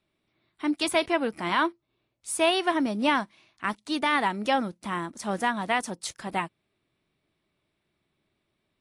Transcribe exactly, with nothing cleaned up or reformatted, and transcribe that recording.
함께 살펴볼까요? save 하면요. 아끼다, 남겨놓다, 저장하다, 저축하다.